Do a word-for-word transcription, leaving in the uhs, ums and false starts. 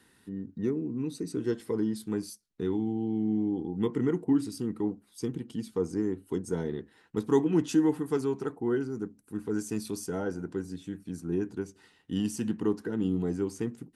E, e eu não sei se eu já te falei isso, mas eu, o meu primeiro curso, assim, o que eu sempre quis fazer foi designer. Mas por algum motivo eu fui fazer outra coisa, de- fui fazer ciências sociais, e depois desisti, fiz letras e segui por outro caminho. Mas eu sempre